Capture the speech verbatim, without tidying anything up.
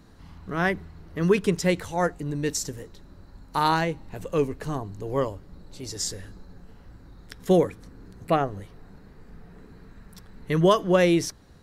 right? And we can take heart in the midst of it. I have overcome the world, Jesus said. Fourth, finally, in what ways